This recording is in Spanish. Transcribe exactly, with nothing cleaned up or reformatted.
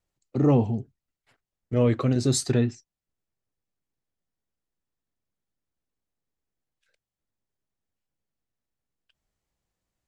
Rojo. Me voy con esos tres.